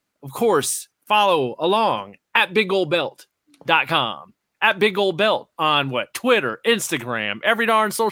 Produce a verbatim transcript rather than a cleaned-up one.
of course, follow along at big gold belt dot com, at Big Gold Belt on what? Twitter, Instagram, every darn social